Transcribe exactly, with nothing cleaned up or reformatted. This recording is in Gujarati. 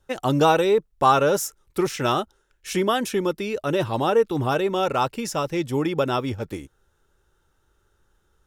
અંગારે, પારસ, તૃષ્ણા, શ્રીમાન શ્રીમતી અને હમારે તુમ્હારેમાં રાખી સાથે જોડી બનાવી હતી.